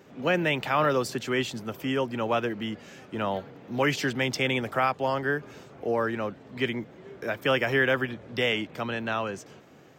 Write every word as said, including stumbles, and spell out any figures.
When they encounter those situations in the field, you know, whether it be, you know, moisture is maintaining in the crop longer or, you know, getting, I feel like I hear it every day coming in now is